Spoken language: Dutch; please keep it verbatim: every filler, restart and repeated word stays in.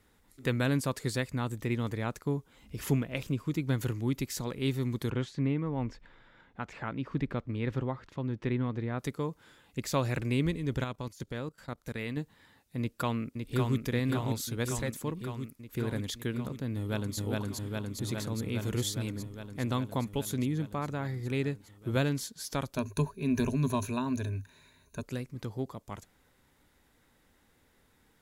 Tim Wellens had gezegd na de Tirreno Adriatico, ik voel me echt niet goed, ik ben vermoeid, ik zal even moeten rusten nemen, want ja, het gaat niet goed, ik had meer verwacht van de Tirreno Adriatico. Ik zal hernemen in de Brabantse Pijl, ik ga trainen en ik kan ik heel kan, goed trainen kan, als wedstrijdvorm. Kan, Veel kan, renners kunnen dat en Wellens, Wellens, Wellens, dus ik zal nu even rust nemen. En dan kwam plots nieuws een paar dagen geleden, Wellens start dan toch in de Ronde van Vlaanderen. Dat lijkt me toch ook apart.